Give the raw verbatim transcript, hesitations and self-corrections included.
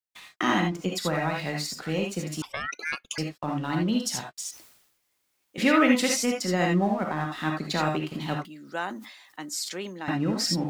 And it's where I host the Creativity online meetups. If you're interested to learn more about how Kajabi can help you run and streamline your small